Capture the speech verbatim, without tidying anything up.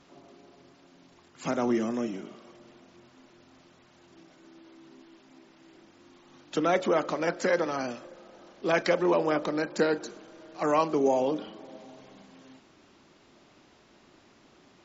Father, we honor you. Tonight we are connected, and I, like everyone, we are connected around the world.